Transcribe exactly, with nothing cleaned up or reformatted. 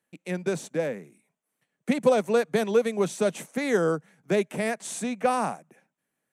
in this day. People have been living with such fear they can't see God.